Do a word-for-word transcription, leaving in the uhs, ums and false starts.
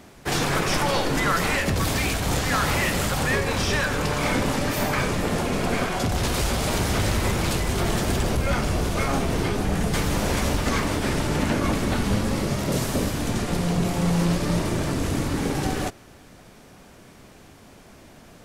Control, we are hit. Repeat, we are hit. Abandon ship.